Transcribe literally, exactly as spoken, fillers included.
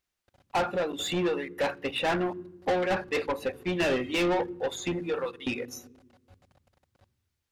Ha traducido del castellano obras de Josefina de Diego o Silvio Rodríguez.